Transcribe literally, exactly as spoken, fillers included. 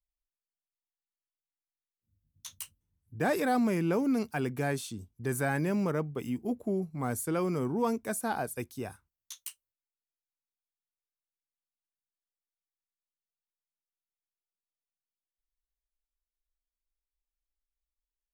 Da'ira mai launin algashi da zanen murabba'i uku masu launin ruwan ƙasa a tsakiya.